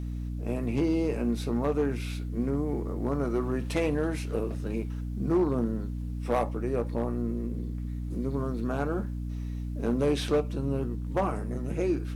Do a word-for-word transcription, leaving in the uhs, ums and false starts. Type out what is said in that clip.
And he and some others knew one of the retainers of the Newland property up on Newland's Manor, and they slept in the barn, in the hay